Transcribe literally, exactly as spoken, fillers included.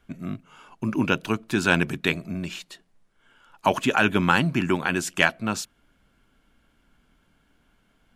und unterdrückte seine Bedenken nicht. Auch die Allgemeinbildung eines Gärtners